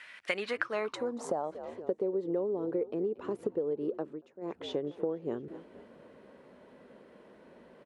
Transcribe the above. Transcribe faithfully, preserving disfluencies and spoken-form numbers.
Then he declared to himself that there was no longer any possibility of retraction for him.